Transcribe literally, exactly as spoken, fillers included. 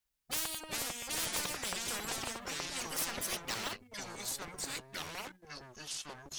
Nhưng mà nó đâu để dụ những cái sấm sét đó. Những cái sấm sét đó. Những cái sấm